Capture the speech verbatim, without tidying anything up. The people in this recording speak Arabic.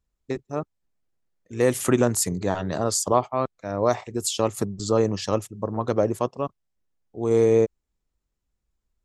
اللي هي الفريلانسنج. يعني انا الصراحه كواحد لسه شغال في الديزاين وشغال في البرمجه بقالي فتره،